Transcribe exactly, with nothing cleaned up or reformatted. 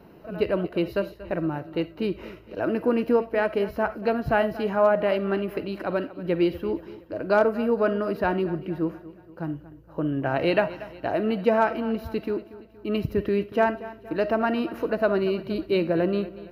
jedhamu keessas hirmaatteetti. Kilabni kun Itoophiyaa keessa gama saayinsii hawaa daa'immanii fedhii qaban jabeessuu gargaaruu fi hubannoo isaanii guddisuuf kan hundaa'edha. Daa'imni jaha instituutichaan filatamanii fudhatamaniitii eegalanii